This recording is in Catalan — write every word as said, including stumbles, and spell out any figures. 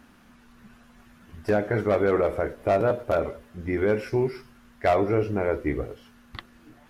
ja que es va veure afectada per diversos causes negatives.